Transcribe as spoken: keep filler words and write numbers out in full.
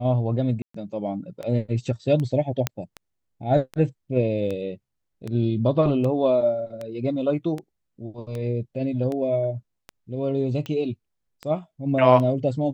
اه هو جامد جدا طبعا. الشخصيات بصراحه تحفه. عارف آه، البطل اللي هو ياجامي لايتو، والتاني اللي هو اللي هو ريوزاكي ال، صح؟ هما اه انا قلت اسمائهم